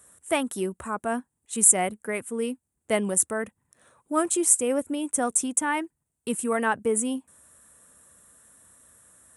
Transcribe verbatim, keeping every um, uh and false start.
"Thank you, Papa," she said gratefully, then whispered, "Won't you stay with me till tea time, if you are not busy?"